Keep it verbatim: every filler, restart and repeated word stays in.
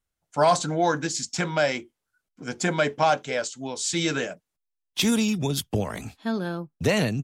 For Austin Ward, this is Tim May with the Tim May Podcast. We'll see you then. Judy was boring. Hello. Then